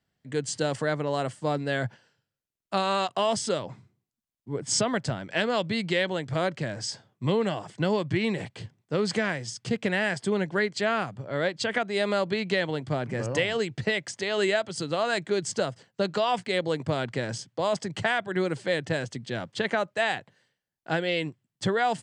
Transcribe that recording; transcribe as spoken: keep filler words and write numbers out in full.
Good stuff. We're having a lot of fun there. Uh, also, it's summertime. M L B Gambling Podcast. Moonoff, Noah Beanick. Those guys kicking ass, doing a great job. All right. Check out the M L B Gambling Podcast. Oh. Daily picks, daily episodes, all that good stuff. The Golf Gambling Podcast. Boston Capper doing a fantastic job. Check out that. I mean, Terrell